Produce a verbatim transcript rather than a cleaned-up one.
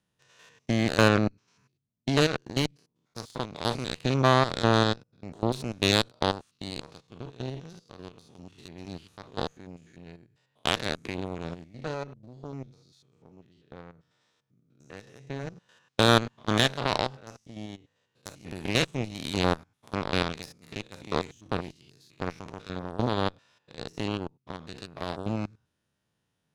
Die, ähm, hier liegt von eigentlich immer äh, einen großen Wert auf die Autorität, also das ist irgendwie wenig Faktor für eine Weiterbildung oder Wiederbuchung, das ist irgendwie äh, ähm, man merkt aber auch, dass die, dass die Bewertung, die ihr von euren Gästen kriegt, die euch super wichtig ist. Ich kann schon vorstellen, warum, aber erzähl mal bitte, warum